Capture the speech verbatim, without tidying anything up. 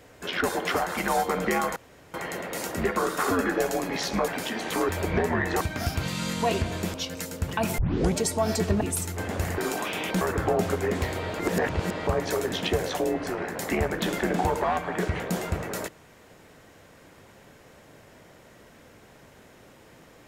Triple tracking all them down. Never occurred to them when we smoked just through the memories of... Wait, I... We just wanted the mace. For the bulk of it. But that device on his chest holds a damage Infinicorp operative.